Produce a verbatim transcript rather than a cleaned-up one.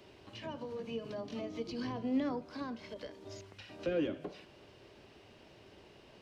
The trouble with you, Milton, is that you have no confidence. Failure.